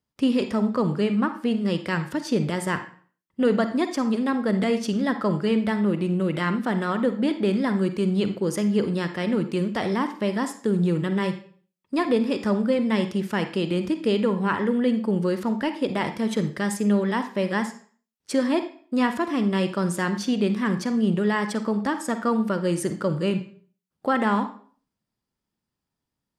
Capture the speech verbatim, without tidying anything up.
thì hệ thống cổng game Marvin ngày càng phát triển đa dạng. Nổi bật nhất trong những năm gần đây chính là cổng game đang nổi đình nổi đám và nó được biết đến là người tiền nhiệm của danh hiệu nhà cái nổi tiếng tại Las Vegas từ nhiều năm nay. Nhắc đến hệ thống game này thì phải kể đến thiết kế đồ họa lung linh cùng với phong cách hiện đại theo chuẩn Casino Las Vegas. Chưa hết, nhà phát hành này còn dám chi đến hàng trăm nghìn đô la cho công tác gia công và gầy dựng cổng game. Qua đó,